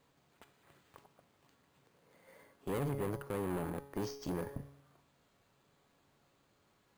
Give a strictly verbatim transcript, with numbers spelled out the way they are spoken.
Я ребенок моей мамы, Кристина.